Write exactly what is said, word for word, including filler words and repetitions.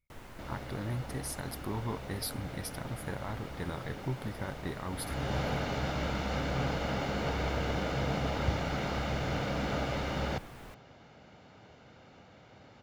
Actualmente Salzburgo es un estado federado de la República de Austria.